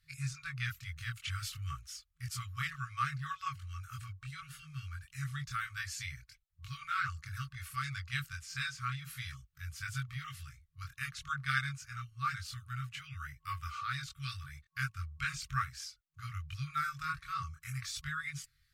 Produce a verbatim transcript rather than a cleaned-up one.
isn't a gift you give just once. It's a way to remind your loved one of a beautiful moment every time they see it. Blue Nile can help you find the gift that says how you feel and says it beautifully, with expert guidance and a wide assortment of jewelry of the highest quality at the best price. Go to Blue Nile dot com and experience